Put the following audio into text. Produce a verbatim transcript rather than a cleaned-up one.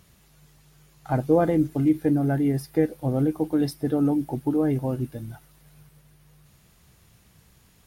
Ardoaren polifenolari esker odoleko kolesterol on kopurua igo egiten da.